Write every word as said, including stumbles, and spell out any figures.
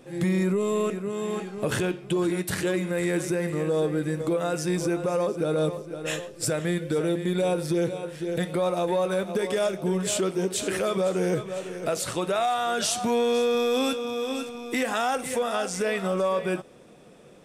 بیرون. آخه دوید خیمه زین العابدین. گو عزیز برادرم زمین داره میلرزه، انگار عوالم دگرگون شده، چه خبره؟ از خودش بود این حرف از زین العابدین